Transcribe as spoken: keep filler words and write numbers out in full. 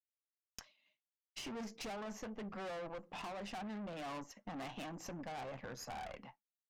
She was jealous of the girl with polish on her nails and a handsome guy at her side.